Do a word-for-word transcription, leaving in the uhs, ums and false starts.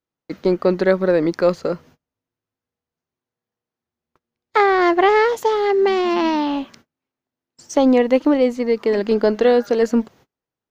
que encontré fuera de mi casa. ¡Abrázame! Señor, déjeme decirle que de lo que encontré solo es un